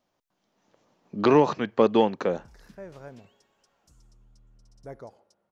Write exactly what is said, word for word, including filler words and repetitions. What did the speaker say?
Грохнуть подонка. Très vraiment. D'accord.